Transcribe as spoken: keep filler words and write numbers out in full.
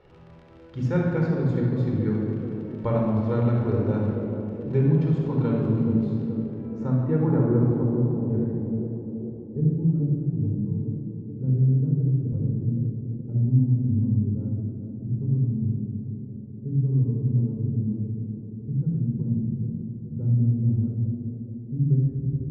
Quizá el caso de su hijo sirvió para mostrar la crueldad de muchos contra los niños. Santiago le abrió los ojos a mucha gente. Él fue un ángel que mostró la realidad de lo que padecen algunos menores de edad de todo el mundo. Es doloroso no haber tenido esa reencuentro, dándoles un abrazo, un beso.